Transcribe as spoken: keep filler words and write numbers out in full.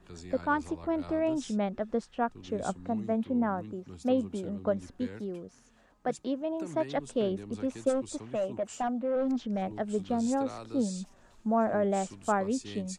The consequent derangement of the structure of conventionalities may be inconspicuous. But even in such a case, it is safe to say that some derangement of the general scheme, more or less far-reaching,